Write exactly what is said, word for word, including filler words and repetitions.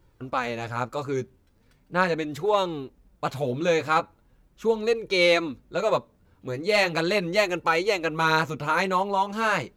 ไปนะครับก็คือน่าจะเป็นช่วงปฐมเลยครับช่วงเล่นเกมแล้วก็แบบเหมือนแย่งกันเล่นแย่งกันไปแย่งกันมาสุดท้ายน้องร้องไห้